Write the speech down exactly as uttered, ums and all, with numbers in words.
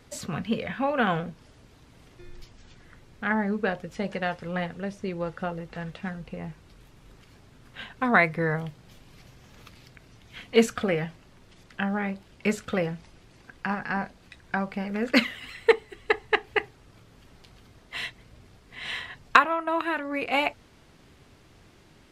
This one here. Hold on. Alright, we're about to take it out the lamp. Let's see what color it done turned here. Alright, girl. It's clear. Alright, it's clear. I, I, okay, let's... I don't know how to react.